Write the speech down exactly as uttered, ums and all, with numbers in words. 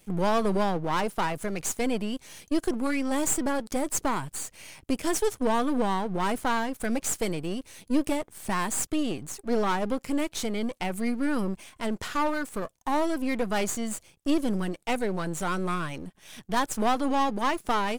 wall-to-wall Wi-Fi from Xfinity, you could worry less about dead spots. Because with wall-to-wall Wi-Fi from Xfinity, you get fast speeds, reliable connection in every room, and power for all of your devices, even when everyone's online. That's wall-to-wall Wi-Fi